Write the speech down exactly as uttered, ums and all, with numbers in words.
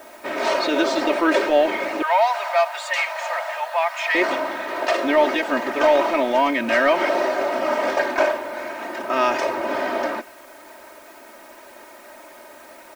So this is the first bowl. They're all about the same sort of pillbox shape. And they're all different, but they're all kind of long and narrow. Uh,